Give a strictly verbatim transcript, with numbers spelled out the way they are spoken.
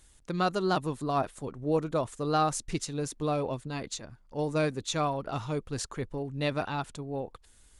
The mother-love of Lightfoot warded off the last pitiless blow of nature, although the child, a hopeless cripple, never after walked.